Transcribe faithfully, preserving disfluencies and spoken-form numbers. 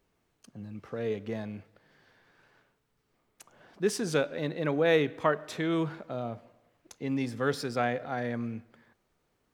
and then pray again. This is, a, in, in a way, part two. Uh, in these verses, I, I am